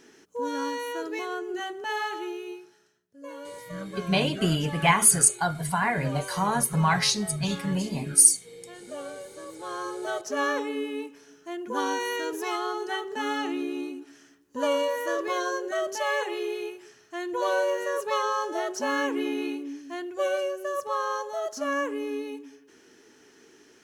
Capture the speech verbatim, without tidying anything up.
wild wind and merry. It may be the gases of the firing that cause the Martians inconvenience. And wild wind and merry, blossom on the cherry, and voices wild the cherry, and voices wild the cherry.